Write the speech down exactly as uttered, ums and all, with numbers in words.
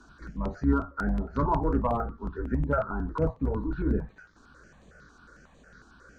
was hier eine Sommerrodelbahn und im Winter einen kostenlosen Skilift.